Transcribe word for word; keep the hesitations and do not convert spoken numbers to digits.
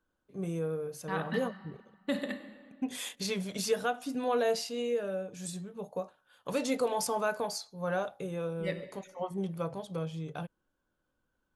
Mais euh, ça avait l'air bien. Ah. J'ai vu- j'ai rapidement lâché, euh, je sais plus pourquoi. En fait, j'ai commencé en vacances, voilà. Et euh, quand Yep. je suis revenue de vacances, bah, j'ai arrêté.